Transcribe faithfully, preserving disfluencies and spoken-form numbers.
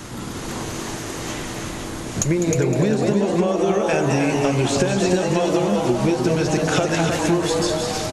Meaning the wisdom of mother and the understanding of mother. The wisdom is the cutting first